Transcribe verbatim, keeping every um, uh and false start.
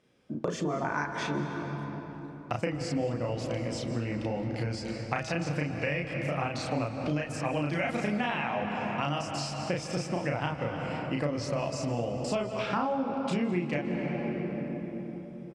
much more about action. I think the smaller goals thing is really important because I tend to think big, but I just want to blitz, I want to do everything now, and that's, that's just not going to happen. You've got to start small. So how do we get